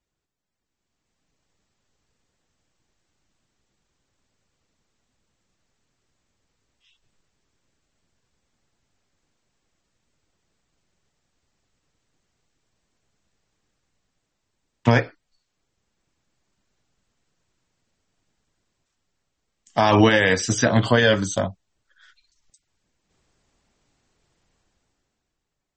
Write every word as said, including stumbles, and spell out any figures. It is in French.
Ouais. Ah ouais, ça c'est incroyable ça.